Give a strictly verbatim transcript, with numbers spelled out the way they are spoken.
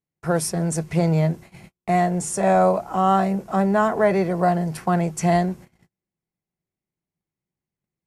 person's opinion. And so I'm, I'm not ready to run in twenty ten.